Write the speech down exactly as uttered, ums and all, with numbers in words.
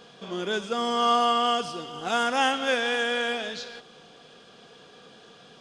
رضاست حرمش